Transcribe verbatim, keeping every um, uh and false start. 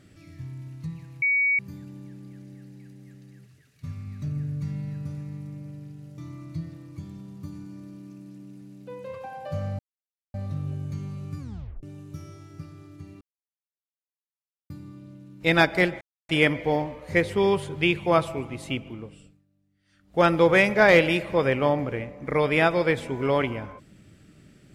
En aquel tiempo Jesús dijo a sus discípulos: Cuando venga el Hijo del Hombre rodeado de su gloria